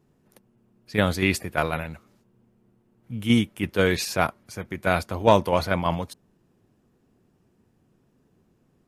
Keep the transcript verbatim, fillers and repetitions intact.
Siinä on siisti tällainen giikki töissä, se pitää sitä huoltoasemaa, mutta